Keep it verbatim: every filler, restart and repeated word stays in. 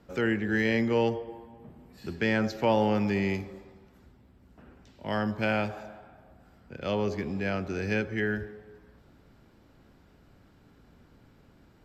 thirty degree angle. The band's following the arm path. The elbow's getting down to the hip here.